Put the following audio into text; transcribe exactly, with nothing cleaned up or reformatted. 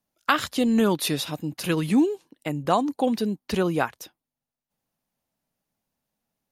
Achttjin nultsjes hat in triljoen en dan komt in triljard.